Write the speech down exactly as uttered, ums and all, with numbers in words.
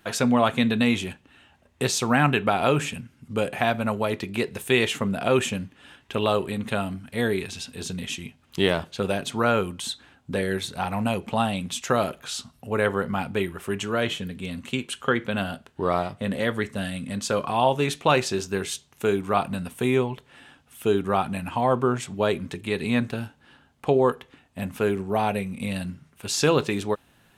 like somewhere like Indonesia, it's surrounded by ocean, but having a way to get the fish from the ocean to low-income areas is, is an issue. Yeah. So that's roads. There's, I don't know, planes, trucks, whatever it might be. Refrigeration, again, keeps creeping up. Right. And everything. And so all these places, there's food rotting in the field, food rotting in harbors, waiting to get into port, and food rotting in facilities where